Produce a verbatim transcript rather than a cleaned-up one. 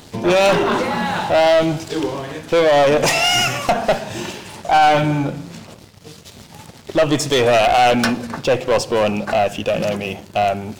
Yeah. Um, who are you? Who are you? um, lovely to be here. Um, Jacob Osborne, uh, if you don't know me. Um,